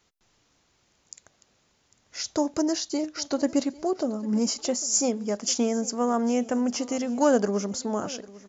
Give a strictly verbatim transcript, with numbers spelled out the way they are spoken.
что подожди что то перепутала мне сейчас семь я точнее назвала мне это мы четыре года дружим с машей